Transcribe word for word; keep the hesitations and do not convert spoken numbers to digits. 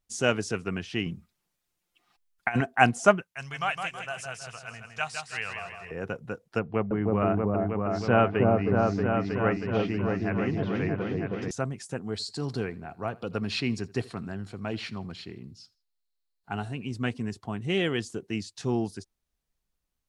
service of the machine. And and some and we might think that that's a sort of an industrial idea that that, that when we were, when we were serving these great machines, heavy industry, to some extent we're still doing that, right? But the machines are different; they're informational machines. And I think he's making this point here is that these tools, this